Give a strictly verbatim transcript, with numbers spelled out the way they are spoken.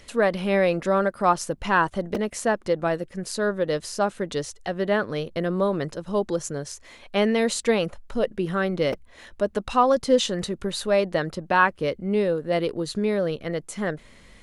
red herring drawn across the path had been accepted by the conservative suffragists evidently in a moment of hopelessness, and their strength put behind it. But the politician to persuade them to back it knew that it was merely an attempt